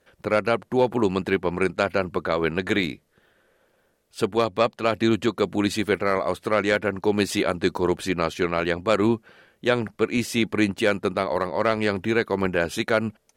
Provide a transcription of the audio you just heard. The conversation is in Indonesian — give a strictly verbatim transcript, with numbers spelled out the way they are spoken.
terhadap dua puluh menteri pemerintah dan pegawai negeri. Sebuah bab telah dirujuk ke Polisi Federal Australia dan Komisi Anti Korupsi Nasional yang baru yang berisi perincian tentang orang-orang yang direkomendasikan